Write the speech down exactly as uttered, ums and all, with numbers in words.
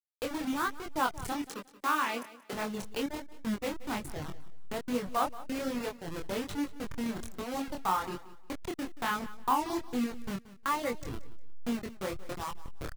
It was not without some surprise that I was able to convince myself that the above theory of the relations between the soul and the body is to be found almost in its entirety in the great philosopher.